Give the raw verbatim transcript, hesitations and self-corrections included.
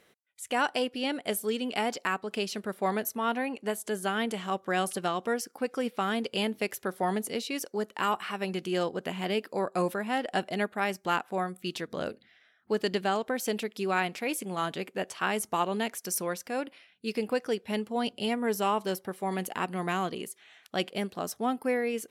Scout A P M is leading-edge application performance monitoring that's designed to help Rails developers quickly find and fix performance issues without having to deal with the headache or overhead of enterprise platform feature bloat. With a developer-centric U I and tracing logic that ties bottlenecks to source code, you can quickly pinpoint and resolve those performance abnormalities, like N plus one queries,